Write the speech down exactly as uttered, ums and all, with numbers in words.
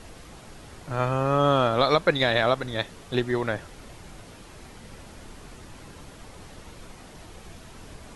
อ่าแล้วแล้วเป็นไงฮะแล้วเป็นไงรีวิวหน่อย